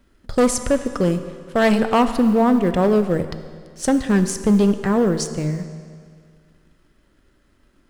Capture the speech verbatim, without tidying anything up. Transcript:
Placed perfectly, for I had often wandered all over it, sometimes spending hours there.